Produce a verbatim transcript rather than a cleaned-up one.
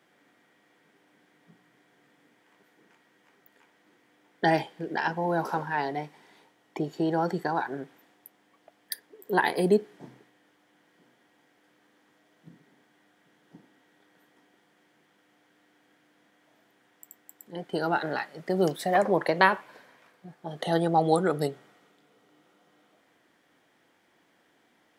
Đây, đã có welcome hai ở đây. Thì khi đó thì các bạn lại edit. Đấy, thì các bạn lại tiếp tục setup một cái tab theo như mong muốn của mình.